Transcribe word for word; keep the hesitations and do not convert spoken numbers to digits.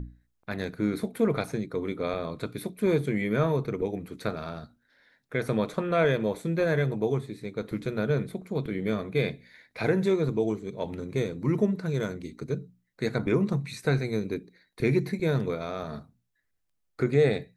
아니야, 그 속초를 갔으니까 우리가 어차피 속초에 좀 유명한 것들을 먹으면 좋잖아. 그래서 뭐 첫날에 뭐 순대나 이런 거 먹을 수 있으니까 둘째 날은 속초가 또 유명한 게 다른 지역에서 먹을 수 없는 게 물곰탕이라는 게 있거든? 그 약간 매운탕 비슷하게 생겼는데 되게 특이한 거야. 그게